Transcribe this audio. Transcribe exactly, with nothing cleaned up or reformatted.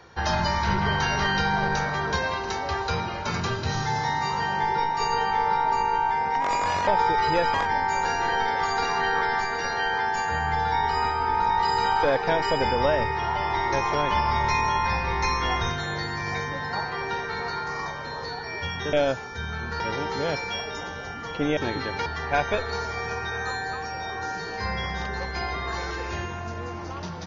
Yes. To account for the delay. That's right. Uh, yeah. Can you make a difference? Half it?